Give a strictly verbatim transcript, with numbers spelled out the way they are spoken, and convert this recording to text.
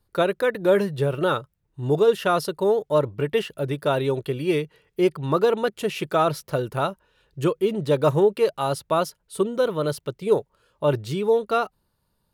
करकटगढ़ झरना मुगल शासकों और ब्रिटिश अधिकारियों के लिए एक मगरमच्छ शिकार स्थल था, जो इन जगहों के आसपास सुंदर वनस्पतियों और जीवों का